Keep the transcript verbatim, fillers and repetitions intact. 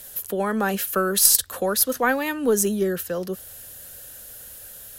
For my first course with Y WAM was a year filled with